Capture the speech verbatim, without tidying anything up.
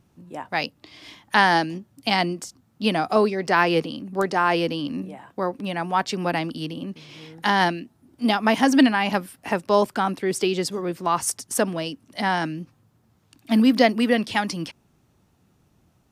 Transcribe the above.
Yeah. Right. Um, and, you know, oh, you're dieting. We're dieting. Yeah. We're, you know, I'm watching what I'm eating. Mm-hmm. Um, now, my husband and I have, have both gone through stages where we've lost some weight. Um, and we've done, we've done counting